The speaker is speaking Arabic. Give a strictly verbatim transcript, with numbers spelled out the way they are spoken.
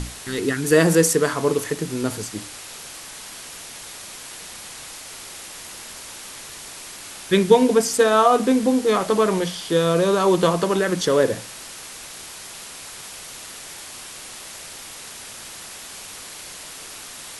يعني زيها زي السباحه برضو في حته النفس دي. بينج بونج، بس اه البينج بونج يعتبر مش رياضه أوي، تعتبر لعبه شوارع.